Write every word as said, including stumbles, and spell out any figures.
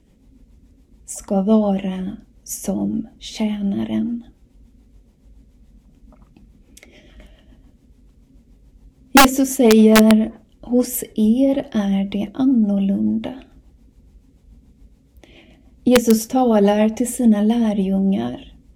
ska vara som tjänaren. Jesus säger, hos er är det annorlunda. Jesus talar till sina lärjungar